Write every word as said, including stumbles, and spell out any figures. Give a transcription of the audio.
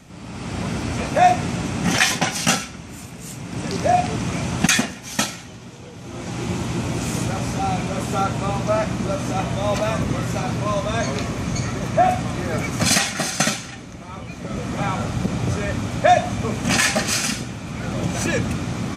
side fall back, left side fall back, left side fall back. Hit! Yeah. Power, power. Sit. Hit! Sit.